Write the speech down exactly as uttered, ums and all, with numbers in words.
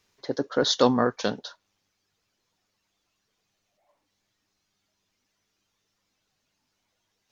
to the crystal merchant.